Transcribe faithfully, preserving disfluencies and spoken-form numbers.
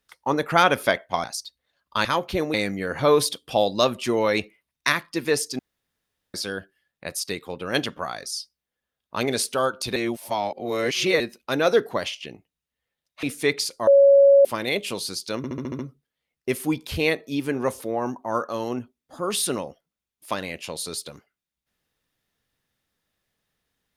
on the Crowd Effect podcast. I How Can We? I am your host, Paul Lovejoy, activist and advisor at Stakeholder Enterprise. I'm going to start today with another question. How do we fix our financial system if we can't even reform our own personal financial system?